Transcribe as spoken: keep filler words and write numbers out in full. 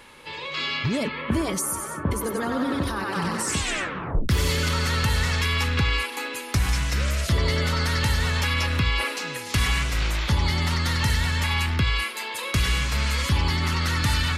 This is the Relevant Podcast.